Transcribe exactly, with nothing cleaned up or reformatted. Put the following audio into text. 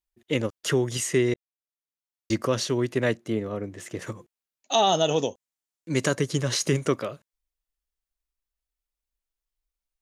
への競技性、軸足を置いてないっていうのはあるんですけど。ああ、なるほど。メタ的な視点とか